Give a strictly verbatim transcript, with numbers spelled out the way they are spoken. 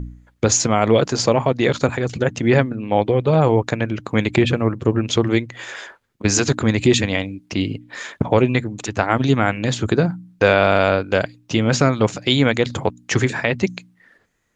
بس مع الوقت الصراحة دي أكتر حاجة طلعت بيها من الموضوع ده، هو كان الكوميونيكيشن والبروبلم سولفينج. بالذات الكوميونيكيشن، يعني انت حوار انك بتتعاملي مع الناس وكده، ده ده انت مثلا لو في اي مجال تحط تشوفيه في حياتك،